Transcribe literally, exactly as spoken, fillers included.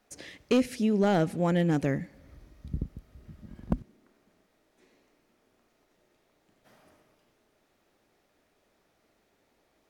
if you love one another.